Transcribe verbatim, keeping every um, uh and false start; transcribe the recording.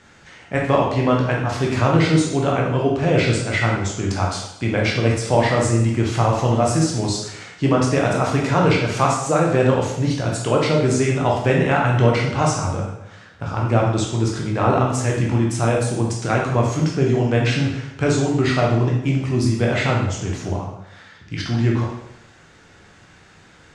Etwa ob jemand ein afrikanisches oder ein europäisches Erscheinungsbild hat. Die Menschenrechtsforscher sehen die Gefahr von Rassismus. Jemand, der als afrikanisch erfasst sei, werde oft nicht als Deutscher gesehen, auch wenn er einen deutschen Pass habe. Nach Angaben des Bundeskriminalamts hält die Polizei zu rund drei Komma fünf Millionen Menschen Personenbeschreibungen inklusive Erscheinungsbild vor. Die Studie kommt